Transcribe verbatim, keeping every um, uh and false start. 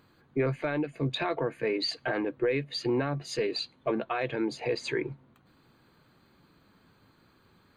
You'll find photographies and a brief synopsis of the item's history.